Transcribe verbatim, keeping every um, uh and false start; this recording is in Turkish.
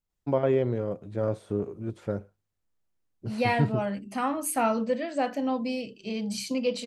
Kaplumbağa yemiyor Cansu lütfen. Yer bu arada. Tam saldırır. Zaten o bir e, dişini